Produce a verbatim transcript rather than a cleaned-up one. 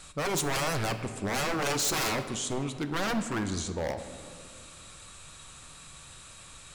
That is why I have to fly away south as soon as the ground freezes it off.